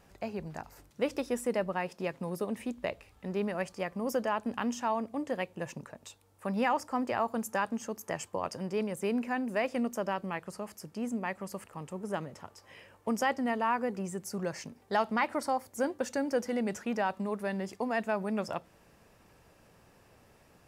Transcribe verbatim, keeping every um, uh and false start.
erheben darf. Wichtig ist hier der Bereich Diagnose und Feedback, in dem ihr euch Diagnosedaten anschauen und direkt löschen könnt. Von hier aus kommt ihr auch ins Datenschutz-Dashboard, in dem ihr sehen könnt, welche Nutzerdaten Microsoft zu diesem Microsoft-Konto gesammelt hat und seid in der Lage, diese zu löschen. Laut Microsoft sind bestimmte Telemetriedaten notwendig, um etwa Windows Up